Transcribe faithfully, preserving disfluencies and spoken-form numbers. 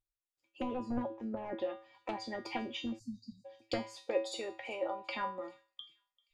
He is not the murderer, but an attention seeker desperate to appear on camera.